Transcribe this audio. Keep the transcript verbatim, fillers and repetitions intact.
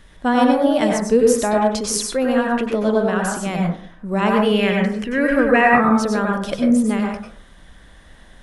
Finally, as Boots started to spring after the little mouse again, Raggedy Ann threw her red arms around the kitten's neck.